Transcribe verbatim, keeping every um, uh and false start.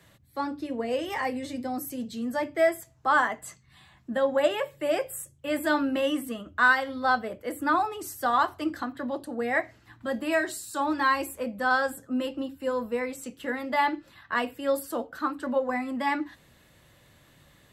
funky way. I usually don't see jeans like this, but the way it fits is amazing. I love it. It's not only soft and comfortable to wear, but they are so nice. It does make me feel very secure in them. I feel so comfortable wearing them.